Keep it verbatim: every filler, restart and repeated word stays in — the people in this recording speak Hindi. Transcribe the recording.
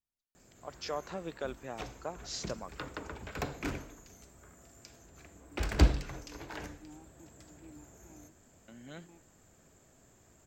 और चौथा विकल्प है आपका स्टमक।